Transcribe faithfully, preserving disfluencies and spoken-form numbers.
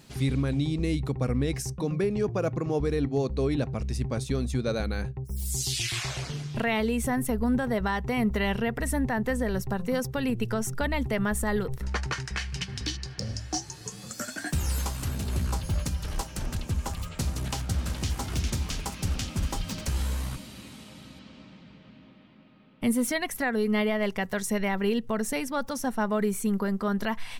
Firman I N E y Coparmex convenio para promover el voto y la participación ciudadana. Realizan segundo debate entre representantes de los partidos políticos con el tema salud. En sesión extraordinaria del catorce de abril, por seis votos a favor y cinco en contra,